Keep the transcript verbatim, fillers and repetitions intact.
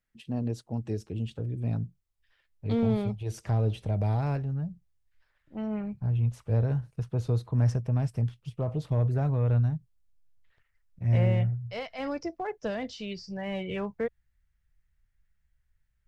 né, nesse contexto que a gente está vivendo. Aí, com o fim Hum, de escala de trabalho, né? hum. A gente espera que as pessoas comecem a ter mais tempo para os próprios hobbies agora, né? É, É, é, é muito importante isso, né? Eu